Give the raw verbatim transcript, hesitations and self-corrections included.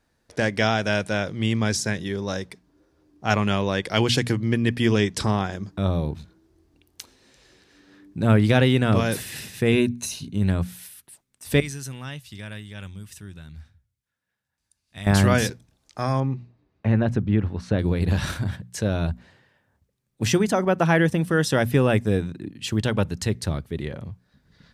that guy, that that meme I sent you, like, I don't know, like, I wish I could manipulate time. Oh. No, you gotta, you know, but, fate, you know, f- phases in life, you gotta, you gotta move through them. And, that's right. Um, and that's a beautiful segue to, to, well, should we talk about the Hydra thing first, or I feel like the, should we talk about the TikTok video?